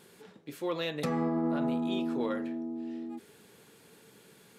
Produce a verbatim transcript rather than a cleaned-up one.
before landing on the E chord.